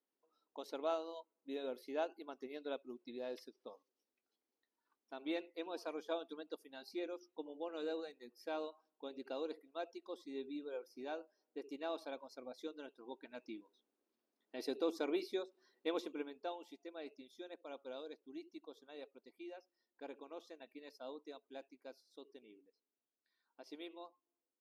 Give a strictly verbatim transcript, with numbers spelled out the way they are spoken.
conservando biodiversidad y manteniendo la productividad del sector. También hemos desarrollado instrumentos financieros como un bono de deuda indexado con indicadores climáticos y de biodiversidad destinados a la conservación de nuestros bosques nativos. En el sector servicios hemos implementado un sistema de distinciones para operadores turísticos en áreas protegidas que reconocen a quienes adoptan prácticas sostenibles. Asimismo,